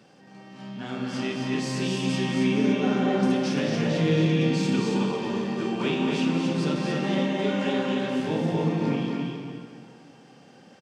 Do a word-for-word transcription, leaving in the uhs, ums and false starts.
Now as if this season realize the treasure in store, the way we choose up and